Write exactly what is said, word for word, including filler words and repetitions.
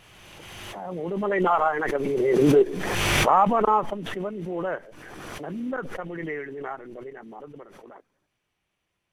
உடுமலை நாராயண கவியில் இருந்து பாபநாசம் சிவன் கூட நல்ல தமிழிலே எழுதினார் என்பதை நாம் மறந்துவிடக்கூடாது.